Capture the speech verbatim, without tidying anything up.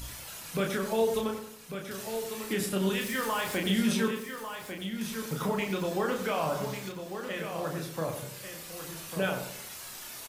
But your ultimate, but your ultimate is to live your life and use your, live your life and use your according to the Word of God, according to the Word of and God, for His prophet. And for His prophet. Now,